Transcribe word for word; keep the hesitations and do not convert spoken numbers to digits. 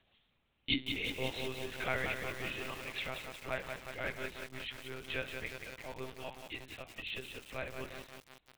It also discouraged provision of extra supply of drivers, which will just make the problem of insufficient supply worse.